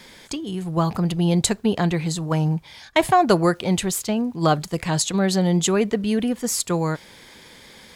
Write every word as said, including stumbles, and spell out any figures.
Steve welcomed me and took me under his wing. I found the work interesting, loved the customers, and enjoyed the beauty of the store.